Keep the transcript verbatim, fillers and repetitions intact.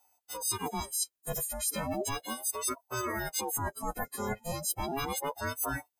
For the first time, the games was a player after for a corporate code and spell management website.